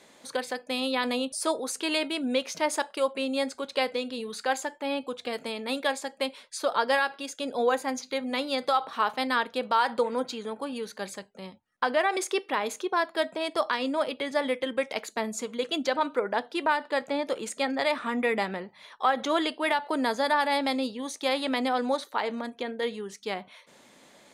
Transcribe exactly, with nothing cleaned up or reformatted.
कर सकते हैं या नहीं। सो so, उसके लिए भी मिक्स्ड है सबके ओपिनियंस। कुछ कहते हैं कि यूज़ कर सकते हैं, कुछ कहते हैं नहीं कर सकते। सो so, अगर आपकी स्किन ओवर सेंसिटिव नहीं है तो आप हाफ एन आवर के बाद दोनों चीज़ों को यूज़ कर सकते हैं। अगर हम इसकी प्राइस की बात करते हैं तो I know it is a little bit expensive, लेकिन जब हम प्रोडक्ट की बात करते हैं तो इसके अंदर है हंड्रेड एम एल और जो लिक्विड आपको नज़र आ रहा है मैंने यूज़ किया है, ये मैंने ऑलमोस्ट फाइव मंथ के अंदर यूज़ किया है।